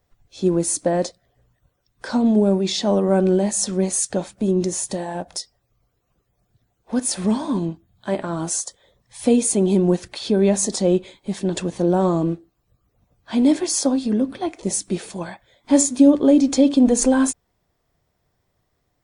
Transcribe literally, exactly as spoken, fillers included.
he whispered. "Come where we shall run less risk of being disturbed." "What's wrong?" I asked, facing him with curiosity, if not with alarm. "I never saw you look like this before. Has the old lady taken this last